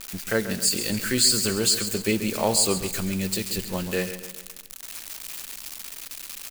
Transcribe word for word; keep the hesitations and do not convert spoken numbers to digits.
in pregnancy increases the risk of the baby also becoming addicted one day.